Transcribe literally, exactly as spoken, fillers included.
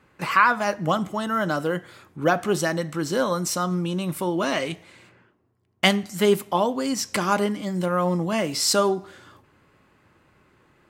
have at one point or another represented Brazil in some meaningful way. And they've always gotten in their own way. So